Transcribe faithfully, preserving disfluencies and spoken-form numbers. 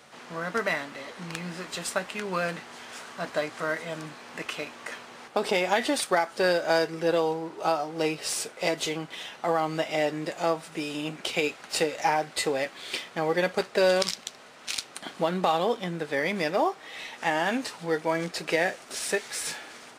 rubber band it and use it just like you would a diaper in the cake. Okay, I just wrapped a, a little uh, lace edging around the end of the cake to add to it. Now we're going to put the one bottle in the very middle, and we're going to get six